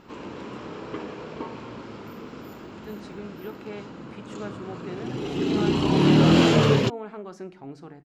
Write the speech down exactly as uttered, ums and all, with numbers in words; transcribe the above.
지금 이렇게 귀추가 주목되는 중요한 행동을 한 것은 경솔했다.